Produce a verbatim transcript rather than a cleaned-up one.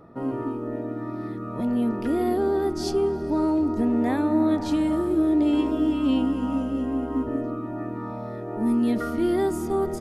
When you get what you want, but not what you need. When you feel so